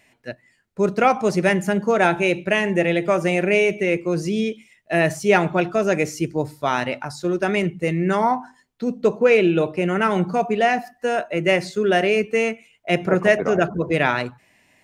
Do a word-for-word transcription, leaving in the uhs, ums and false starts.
Purtroppo si pensa ancora che prendere le cose in rete così eh, sia un qualcosa che si può fare. Assolutamente no. Tutto quello che non ha un copyleft ed è sulla rete è protetto da copyright.